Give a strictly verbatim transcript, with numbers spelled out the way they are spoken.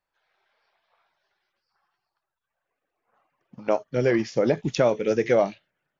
No, no lo he visto. Lo he escuchado, pero ¿de qué va?